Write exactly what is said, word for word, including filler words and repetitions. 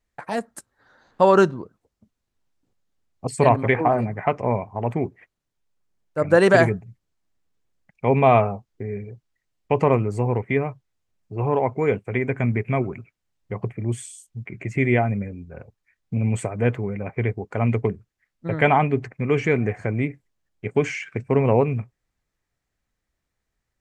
نجاحات هو ريد بول. اسرع يعني في المفروض يحقق يعني. نجاحات اه على طول. طب ده يعني ليه كتير بقى؟ جدا. هما في الفتره اللي ظهروا فيها ظهروا اقوياء. الفريق ده كان بيتمول، بياخد فلوس ك- كتير يعني من ال- من المساعدات والى اخره والكلام ده كله. امم. فكان عنده التكنولوجيا اللي يخليه يخش في الفورمولا واحد